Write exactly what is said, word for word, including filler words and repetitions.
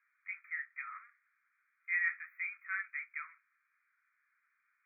think you're dumb, and at the same time they don't